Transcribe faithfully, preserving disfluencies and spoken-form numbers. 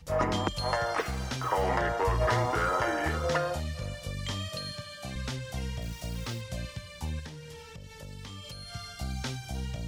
Call me fucking daddy.